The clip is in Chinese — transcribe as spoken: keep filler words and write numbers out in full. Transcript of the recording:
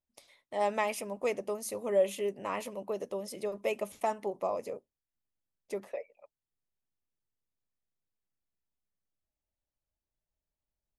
呃买什么贵的东西，或者是拿什么贵的东西，就背个帆布包就就可以了。